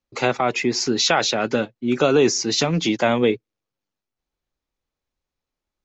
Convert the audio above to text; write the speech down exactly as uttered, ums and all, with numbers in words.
开发区是下辖的一个类似乡级单位。